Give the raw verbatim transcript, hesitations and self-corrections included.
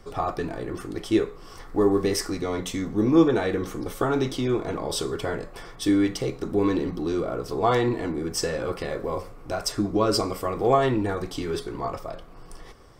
pop an item from the queue, where we're basically going to remove an item from the front of the queue and also return it. So we would take the woman in blue out of the line and we would say, okay, well, that's who was on the front of the line, now the queue has been modified.